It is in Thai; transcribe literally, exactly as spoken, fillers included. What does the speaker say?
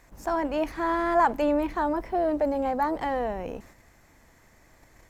สวัสดีค่ะหลับดีไหมคะเมื่อคืนเป็นยังไงบ้างเอ่ย